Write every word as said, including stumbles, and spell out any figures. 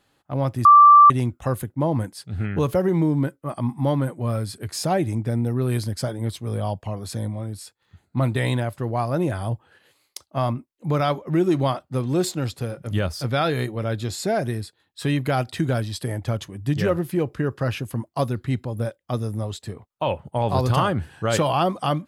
I want these exciting, perfect moments. Mm-hmm. Well, if every movement uh, moment was exciting, then there really isn't exciting. It's really all part of the same one. It's mundane after a while anyhow. Um, what I really want the listeners to yes. evaluate what I just said is, so you've got two guys you stay in touch with. Did yeah. you ever feel peer pressure from other people that other than those two? Oh, all the, all the time. time. Right. So I'm, I'm,